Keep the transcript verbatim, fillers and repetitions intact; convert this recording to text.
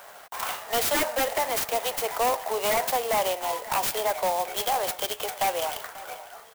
Mezuak bertan eskagitzeko kudeatzailearen hasierako gonbida besterik ez da behar.